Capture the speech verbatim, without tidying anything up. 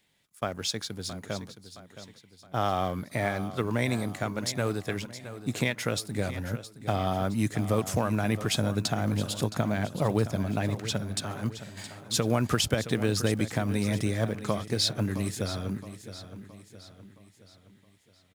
five or six of his incumbents. Um, and the remaining incumbents know that there's, you can't trust the governor. Uh, you can vote for him ninety percent of the time and he'll still come at, or with him ninety percent of the time. So one perspective is they become the anti-Abbott caucus underneath, uh,